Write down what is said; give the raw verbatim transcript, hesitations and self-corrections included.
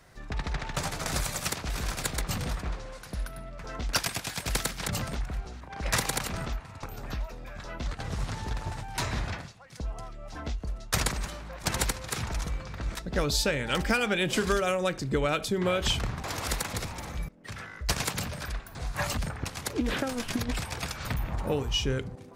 Like I was saying, I'm kind of an introvert. I don't like to go out too much. Holy shit.